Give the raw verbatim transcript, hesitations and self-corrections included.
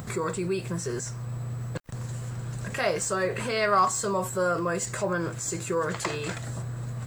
purity weaknesses. Okay, so here are some of the most common security